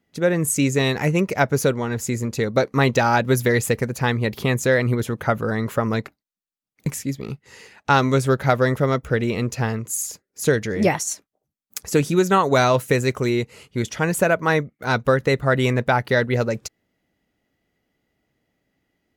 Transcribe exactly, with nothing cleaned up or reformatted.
about in season, I think episode one of season two, but my dad was very sick at the time. He had cancer and he was recovering from like, excuse me, um, was recovering from a pretty intense surgery. Yes. So he was not well physically. He was trying to set up my uh, birthday party in the backyard. We had like